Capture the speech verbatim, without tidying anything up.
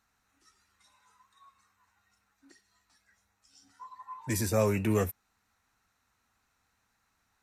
This is how we do it.